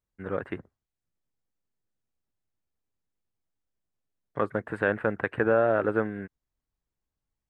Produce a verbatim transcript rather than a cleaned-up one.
دلوقتي وزنك تسعين، فانت كده لازم